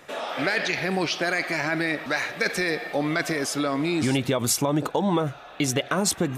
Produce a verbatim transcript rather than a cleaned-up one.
وجه مشترک همه وحدت امت اسلامی. Unity of Islamic Ummah is the aspect